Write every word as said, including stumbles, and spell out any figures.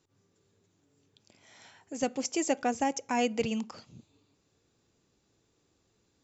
запусти заказать айдринк